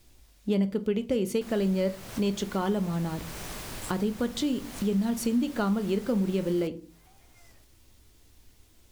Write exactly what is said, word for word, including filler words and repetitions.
எனக்கு பிடித்த இசைக்கலைஞர் நேற்று காலமானார். அதை பற்றி என்னால் சிந்திக்காமல் இருக்க முடியவில்லை.